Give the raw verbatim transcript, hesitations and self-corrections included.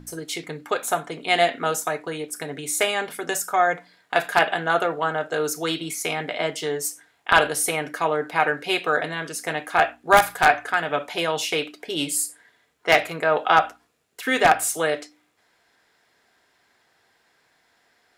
so that you can put something in it. Most likely it's going to be sand for this card. I've cut another one of those wavy sand edges out of the sand colored pattern paper, and then I'm just going to cut, rough cut, kind of a pail shaped piece that can go up through that slit.